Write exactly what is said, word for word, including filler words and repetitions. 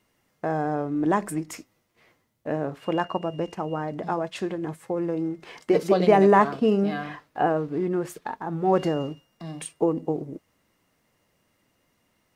um, laxity. Uh, for lack of a better word, our children are following, they, they, they are lacking, yeah. uh, you know, a model mm. on, on